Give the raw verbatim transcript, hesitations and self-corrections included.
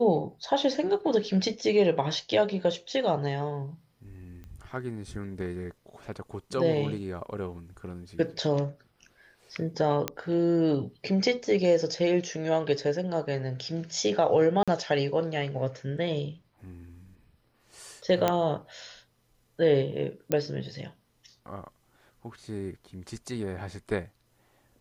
사실 생각보다 김치찌개를 맛있게 하기가 쉽지가 않아요. 음, 하기는 쉬운데 이제 고- 살짝 고점을 네, 올리기가 어려운 그런 음식이죠. 그쵸. 진짜 그 김치찌개에서 제일 중요한 게 제 생각에는 김치가 얼마나 잘 익었냐인 것 같은데, 음, 그럼 제가, 네, 말씀해 주세요. 아, 혹시 김치찌개 하실 때